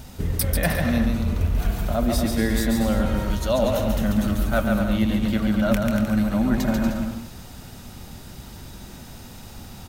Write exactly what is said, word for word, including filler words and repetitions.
Yeah, I mean, obviously very similar result in terms of having a lead and giving it up and then winning in overtime.